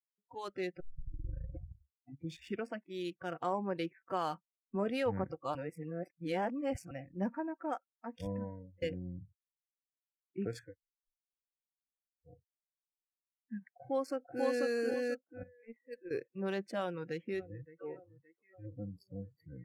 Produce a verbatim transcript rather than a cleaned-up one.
こうというと、弘前から青森行くか、盛岡とかですね、うん、やんないですね。なかなか秋田って、うん、確かに。高速、高速、高速にすぐ乗れちゃうので、ヒューってできるので、